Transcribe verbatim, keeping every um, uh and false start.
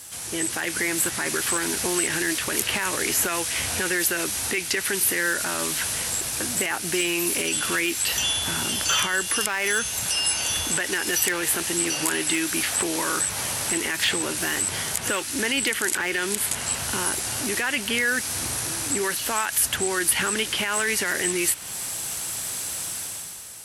and five grams of fiber for only one hundred twenty calories. So, you know, there's a big difference there of that being a great um, carb provider, but not necessarily something you want to do before an actual event. So many different items. Uh, you got to gear your thoughts towards how many calories are in these